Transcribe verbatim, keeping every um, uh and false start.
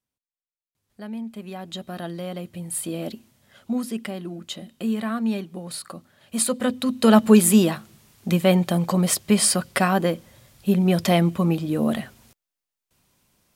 La mente viaggia parallela ai pensieri, musica e luce, e i rami e il bosco, e soprattutto la poesia diventan, come spesso accade, il mio tempo migliore.